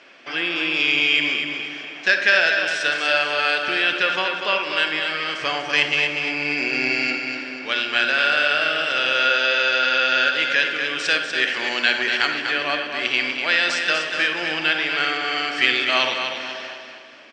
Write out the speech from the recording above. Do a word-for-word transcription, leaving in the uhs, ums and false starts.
تكاد السماوات يتفطرن من فوقهن والملائكة يسبحون بحمد ربهم ويستغفرون لمن في الأرض